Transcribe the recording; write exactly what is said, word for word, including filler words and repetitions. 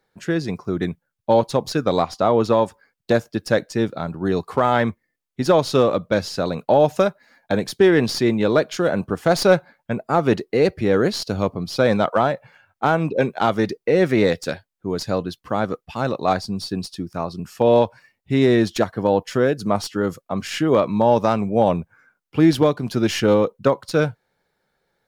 documentaries, including Autopsy, The Last Hours of, Death Detective, and Real Crime. He's also a best-selling author, an experienced senior lecturer and professor, an avid apiarist, I hope I'm saying that right, and an avid aviator who has held his private pilot license since two thousand four. He is jack of all trades, master of, I'm sure, more than one. Please welcome to the show, Doctor